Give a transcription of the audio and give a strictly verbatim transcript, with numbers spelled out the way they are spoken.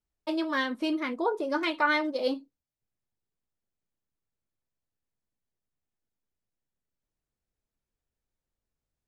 Ê, nhưng mà phim Hàn Quốc chị có hay coi không chị?